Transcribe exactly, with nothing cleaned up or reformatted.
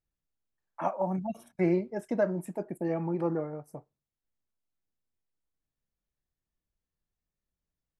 Ah, o no sé, es que también siento que sería muy doloroso.